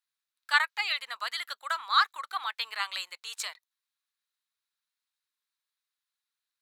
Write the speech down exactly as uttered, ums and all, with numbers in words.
கரெக்டா எழுதின பதிலுக்கு கூட மார்க் கொடுக்க மாட்டேங்கிறாங்களே இந்த டீச்சர்.